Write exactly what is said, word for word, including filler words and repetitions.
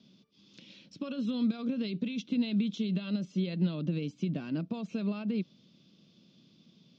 Sporazum Beograda i Prištine biće i danas jedna od vesti dana. Posle vlade i